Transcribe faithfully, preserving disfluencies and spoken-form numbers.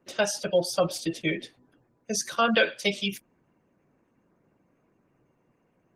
detestable substitute. His conduct to Heath